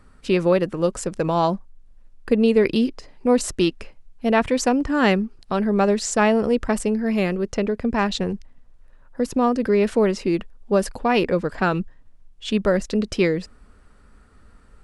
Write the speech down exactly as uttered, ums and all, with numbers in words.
She avoided the looks of them all, could neither eat nor speak, and after some time, on her mother silently pressing her hand with tender compassion, her small degree of fortitude was quite overcome. She burst into tears.